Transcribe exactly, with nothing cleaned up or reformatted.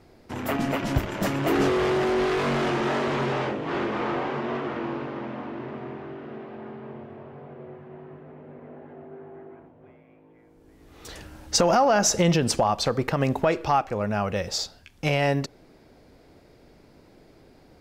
So L S engine swaps are becoming quite popular nowadays, and